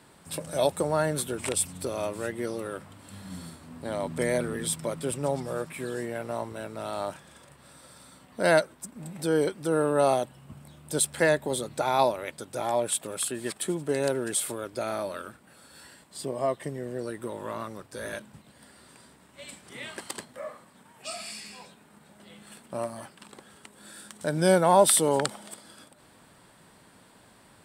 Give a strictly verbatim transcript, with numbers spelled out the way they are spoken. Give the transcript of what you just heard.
alkalines. They're just uh, regular, you know, batteries, but there's no mercury in them, and uh, yeah, they're, they're uh, this pack was a dollar at the dollar store, so you get two batteries for a dollar. So how can you really go wrong with that? Uh, and then also